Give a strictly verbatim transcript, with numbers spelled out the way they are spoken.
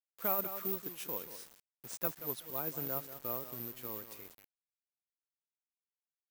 Proud to prove the choice, the Stemple was wise enough to bow to the majority.